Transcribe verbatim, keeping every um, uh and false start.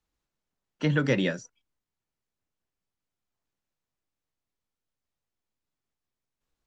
¿Qué es lo que harías?